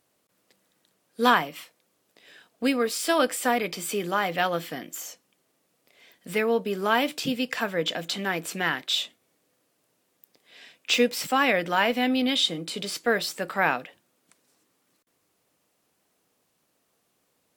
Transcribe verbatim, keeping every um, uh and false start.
Live. We were so excited to see live elephants. There will be live T V coverage of tonight's match. Troops fired live ammunition to disperse the crowd.